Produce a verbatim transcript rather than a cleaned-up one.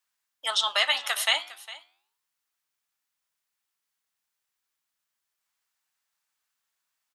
Eles não bebem café?